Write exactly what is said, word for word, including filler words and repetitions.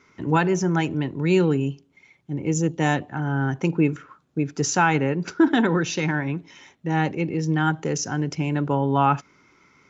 And what is enlightenment really? And is it that uh, I think we've we've decided, we're sharing, that it is not this unattainable, lofty